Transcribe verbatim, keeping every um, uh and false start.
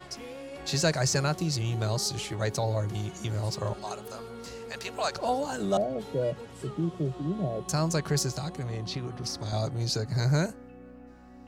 She's like, I sent out these emails. So she writes all our e- emails, or a lot of them. And people are like, oh, I love the, the thesis email. It sounds like Chris is talking to me. And she would just smile at me. She's like, uh-huh.